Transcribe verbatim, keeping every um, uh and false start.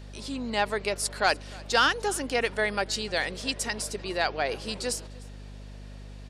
He never gets crud. John doesn't get it very much either, and he tends to be that way. He just